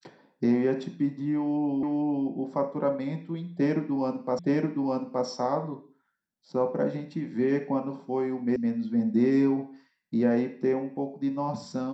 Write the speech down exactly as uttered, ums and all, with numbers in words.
Eu ia te pedir o, o, o faturamento inteiro do ano, inteiro do ano passado, só para a gente ver quando foi o mês que menos vendeu, e aí ter um pouco de noção